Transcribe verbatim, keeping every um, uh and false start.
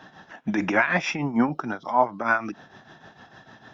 De gaazjen jonken it ôfbaarnde gyld.